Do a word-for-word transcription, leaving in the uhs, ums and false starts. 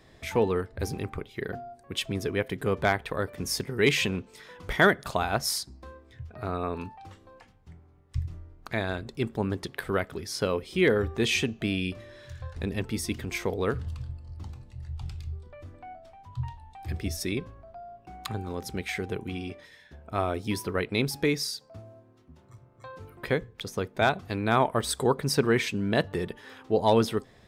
controller as an input here, which means that we have to go back to our consideration parent class um, and implement it correctly. So here, this should be an N P C controller, N P C, and then let's make sure that we uh, use the right namespace. Okay, just like that. And now our score consideration method will always